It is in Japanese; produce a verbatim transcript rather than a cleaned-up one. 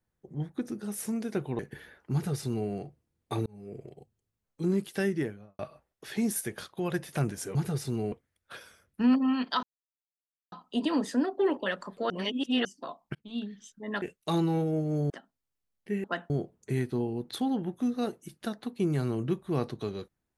僕が住んでた頃、まだその、あの、うぬきたエリアがフェンスで囲われてたんですよ。まだその、うーん、あ、え、でもその頃から囲われているんですか？いい、知らなかっで、あの、た。で、もうえっと、ちょうど僕がいた時にあの、ルクアとかが